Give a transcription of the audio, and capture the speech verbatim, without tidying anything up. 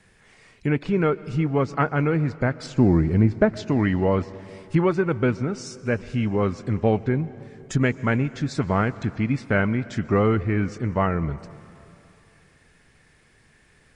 You know, Keno, he was, I, I know his backstory, and his backstory was he was in a business that he was involved in to make money, to survive, to feed his family, to grow his environment.